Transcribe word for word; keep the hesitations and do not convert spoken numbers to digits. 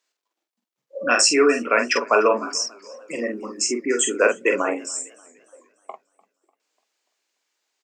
Nació en Rancho Palomas, en el municipio Ciudad de Maíz.